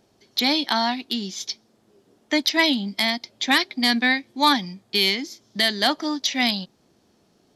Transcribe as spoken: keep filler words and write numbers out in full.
J R East. The train at track number one is the local train.